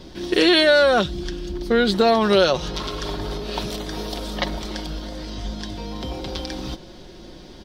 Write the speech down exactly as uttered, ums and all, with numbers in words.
Yeah, first down rail.